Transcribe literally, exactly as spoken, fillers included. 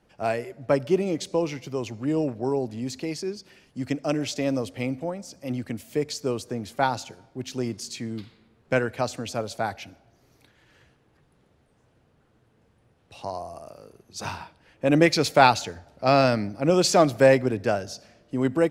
Uh, by getting exposure to those real-world use cases, you can understand those pain points and you can fix those things faster, which leads to better customer satisfaction. Pause. And it makes us faster. Um, I know this sounds vague, but it does. You know, we break